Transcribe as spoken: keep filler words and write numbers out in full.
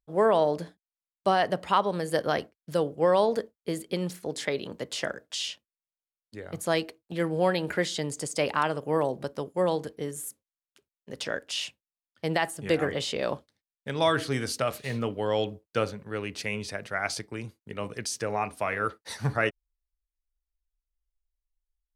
world, but the problem is that like the world is infiltrating the church. Yeah. It's like you're warning Christians to stay out of the world, but the world is the church. And that's the yeah. bigger issue. And largely the stuff in the world doesn't really change that drastically. You know, it's still on fire, right?